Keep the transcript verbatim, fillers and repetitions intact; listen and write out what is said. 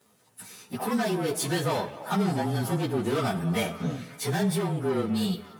이 코로나이후에 집에서 한우 먹는 소비도 늘어났는데 음. 재난지원금이